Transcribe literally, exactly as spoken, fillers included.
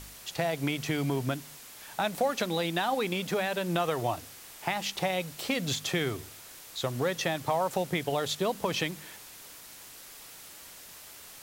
Hashtag Me Too movement. Unfortunately, now we need to add another one. Hashtag Kids Too. Some rich and powerful people are still pushing